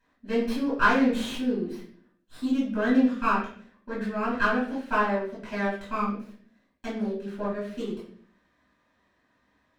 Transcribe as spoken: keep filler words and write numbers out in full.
Then two iron shoes, heated burning hot, were drawn out of the fire with a pair of tongs, and laid before her feet.